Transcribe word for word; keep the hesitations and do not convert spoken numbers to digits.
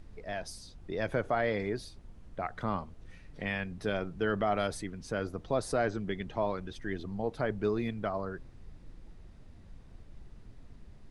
S, the F F I As dot com. And uh, their About Us even says the plus size and big and tall industry is a multi-billion dollar